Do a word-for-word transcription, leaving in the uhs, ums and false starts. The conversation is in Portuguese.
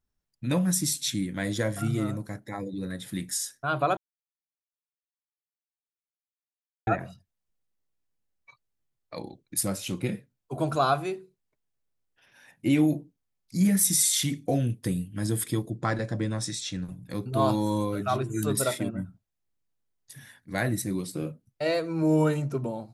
Não assisti, mas já vi ele no Aham. catálogo da Netflix. Ah, vale a pena. Conclave. O- Você assistiu o quê? O Conclave. Eu ia assistir ontem, mas eu fiquei ocupado e acabei não assistindo. Eu Nossa, tô de vale olho super nesse a pena. filme. Vale? Você gostou? É muito bom.